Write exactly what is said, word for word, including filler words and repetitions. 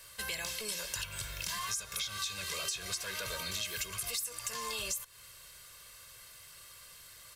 Wybierał i nie dotarł. Zapraszam cię na kolację do Starej Tawerny dziś wieczór. Wiesz co, to nie jest